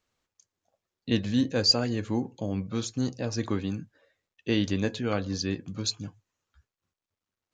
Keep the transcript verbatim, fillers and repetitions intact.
Il vit à Sarajevo en Bosnie-Herzégovine et il est naturalisé bosnien.